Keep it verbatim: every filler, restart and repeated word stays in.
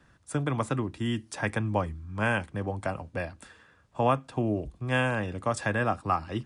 ซึ่งเป็นวัสดุที่ใช้กันบ่อยมากในวงการออกแบบเพราะว่าถูกง่ายแล้วก็ใช้ได้หลากหลาย